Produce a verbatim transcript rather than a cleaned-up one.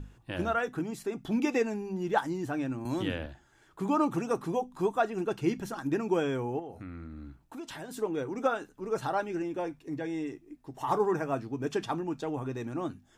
예. 그 나라의 금융 시스템이 붕괴되는 일이 아닌 이상에는 예. 그거는 그러니까 그거 그것까지 그러니까 개입해서는 안 되는 거예요. 음. 그게 자연스러운 거예요. 우리가 우리가 사람이 그러니까 굉장히 그 과로를 해가지고 며칠 잠을 못 자고 하게 되면은